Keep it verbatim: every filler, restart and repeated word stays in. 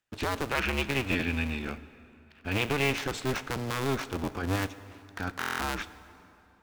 Утята даже не глядели на нее. Они были еще слишком малы, чтобы понять, как каждый